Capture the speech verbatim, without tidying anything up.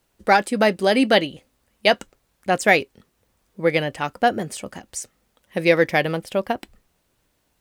Brought to you by Bloody Buddy. Yep, that's right. We're going to talk about menstrual cups. Have you ever tried a menstrual cup?